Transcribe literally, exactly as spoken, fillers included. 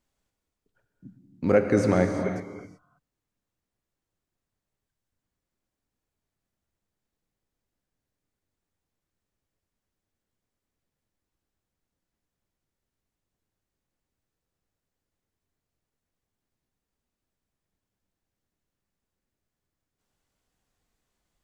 مركز معاك.